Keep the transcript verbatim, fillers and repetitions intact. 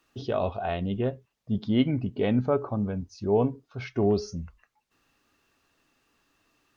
sicher auch einige, die gegen die Genfer Konvention verstoßen.